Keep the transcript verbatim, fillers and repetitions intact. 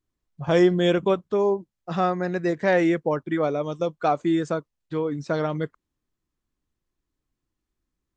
भाई मेरे को तो, हाँ मैंने देखा है ये पॉटरी वाला, मतलब काफी ऐसा जो इंस्टाग्राम में